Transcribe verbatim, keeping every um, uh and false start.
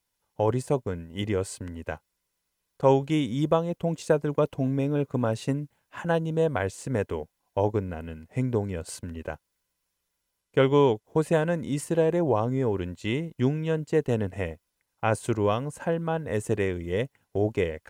어리석은 일이었습니다. 더욱이 이방의 통치자들과 동맹을 금하신 하나님의 말씀에도 어긋나는 행동이었습니다. 결국 호세아는 이스라엘의 왕위에 오른 지 육 년째 되는 해 아수르 왕 살만에셀에 의해 옥에